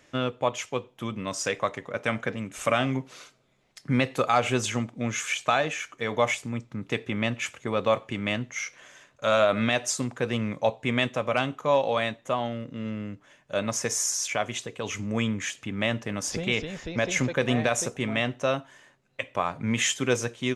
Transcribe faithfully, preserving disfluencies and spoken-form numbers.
uh, podes pôr tudo, não sei, qualquer, co- até um bocadinho de frango. Meto às vezes um- uns vegetais. Eu gosto muito de meter pimentos porque eu adoro pimentos. Uh, mete-se um bocadinho ou pimenta branca ou então um. Uh, não sei se já viste aqueles moinhos de pimenta e não sei o Sim, quê. sim, sim, sim, Metes um sei como bocadinho é, sei dessa como é. pimenta. Epá, misturas aquilo.